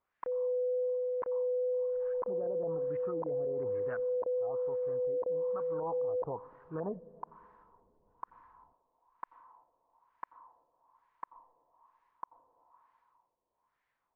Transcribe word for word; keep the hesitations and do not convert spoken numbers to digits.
magaalada Muqdisho iyo hareeraheeda taasoo keentay in dhab loo qaato lana